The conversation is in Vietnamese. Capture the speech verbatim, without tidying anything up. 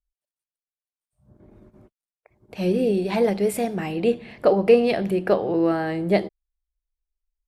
Thế thì hay là thuê xe máy đi. Cậu có kinh nghiệm thì cậu ờ, nhận